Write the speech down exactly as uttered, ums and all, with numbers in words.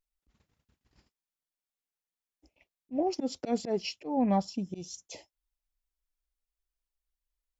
Можно сказать, что у нас есть?